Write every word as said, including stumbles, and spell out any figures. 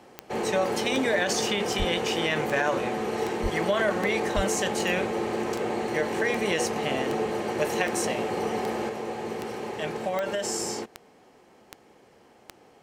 To obtain your S G T H E M value, you want to reconstitute your previous pin with hexane and pour this